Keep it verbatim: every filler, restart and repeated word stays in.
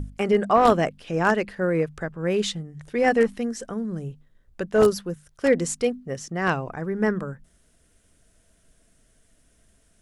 And in all that chaotic hurry of preparation, three other things only, but those with clear distinctness now I remember.